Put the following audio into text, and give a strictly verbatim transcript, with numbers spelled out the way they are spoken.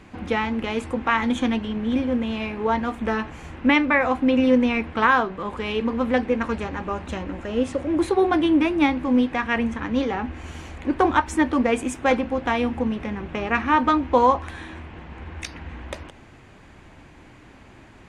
dyan, guys, kung paano siya naging millionaire, one of the member of Millionaire Club, okay? Magbablog din ako dyan about dyan, okay? So, kung gusto mo maging ganyan, kumita ka rin sa kanila, itong apps na to, guys, is pwede po tayong kumita ng pera habang po